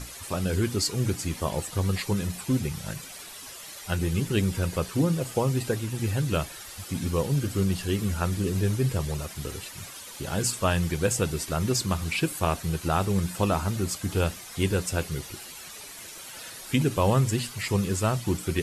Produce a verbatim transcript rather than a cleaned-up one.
auf ein erhöhtes Ungezieferaufkommen schon im Frühling ein. An den niedrigen Temperaturen erfreuen sich dagegen die Händler, die über ungewöhnlich regen Handel in den Wintermonaten berichten. Die eisfreien Gewässer des Landes machen Schifffahrten mit Ladungen voller Handelsgüter jederzeit möglich. Viele Bauern sichten schon ihr Saatgut für die